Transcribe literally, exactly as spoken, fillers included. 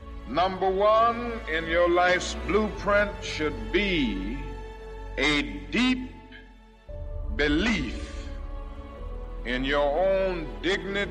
Number one in your life's blueprint should be a deep belief in your own dignity